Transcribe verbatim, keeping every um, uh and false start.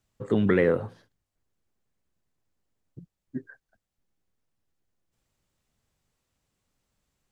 Un bledo.